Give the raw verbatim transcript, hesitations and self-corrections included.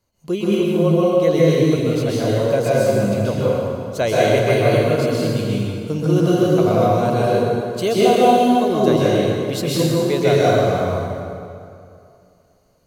बै फुटबल गेलेगिरिफोरनि सायाव गाज्रि मोनदांथि दं, जाय देहायारि फारसेथिंनि होंगो दोंगो खालामो आरो जेब्ला फाउल जायो बिसोरखौ बेजार खालामो।